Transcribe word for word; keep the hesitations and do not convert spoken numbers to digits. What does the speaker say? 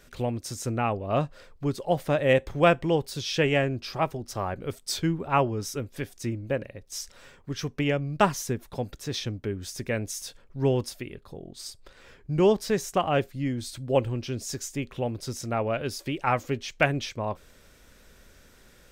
kilometers an hour would offer a Pueblo to Cheyenne travel time of two hours and fifteen minutes, which would be a massive competition boost against road vehicles. Notice that I've used one hundred sixty kilometers an hour as the average benchmark.